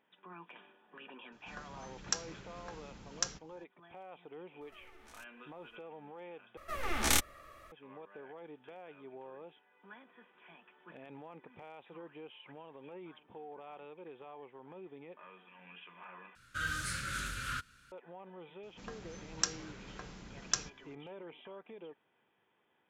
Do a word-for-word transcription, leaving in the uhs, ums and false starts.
broken, leaving him paralyzed. I replaced all the electrolytic capacitors, which most of them read and what their rated value was. And one capacitor, just one of the leads pulled out of it as I was removing it. But one resistor that in the emitter circuit